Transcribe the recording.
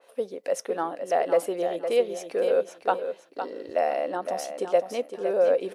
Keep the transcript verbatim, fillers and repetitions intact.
parce que la, la, la sévérité risque, enfin, l'intensité de l'apnée peut euh,